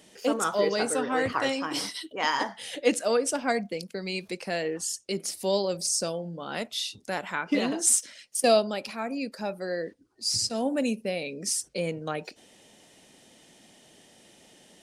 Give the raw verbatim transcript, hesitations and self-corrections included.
Some It's authors have always a a really hard hard thing. time. Yeah. It's always a hard thing for me because it's full of so much that Yeah. happens. So I'm like, how do you cover so many things in like